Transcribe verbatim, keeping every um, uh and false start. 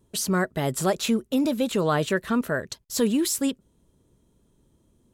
Smart beds let you individualize your comfort, so you sleep